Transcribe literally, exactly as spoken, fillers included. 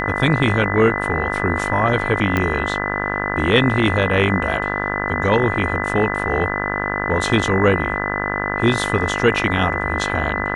The thing he had worked for through five heavy years, the end he had aimed at, the goal he had fought for, was his already, his for the stretching out of his hand.